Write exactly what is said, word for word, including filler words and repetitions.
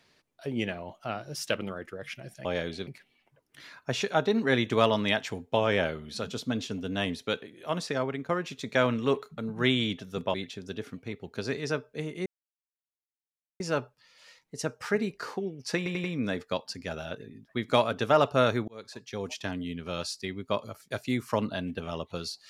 you know, uh, a step in the right direction, I think. Bios. I should. I didn't really dwell on the actual bios. I just mentioned the names, but honestly, I would encourage you to go and look and read the bio of each of the different people, because it is a it is a it's a pretty cool team they've got together. We've got a developer who works at Georgetown University. We've got a, a few front end developers.